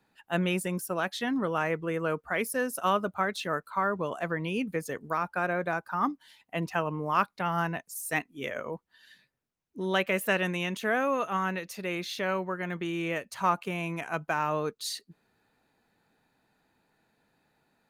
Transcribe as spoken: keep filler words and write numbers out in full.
Amazing selection, reliably low prices, all the parts your car will ever need. Visit rock auto dot com and tell them Locked On sent you. Like I said in the intro, on today's show, we're going to be talking about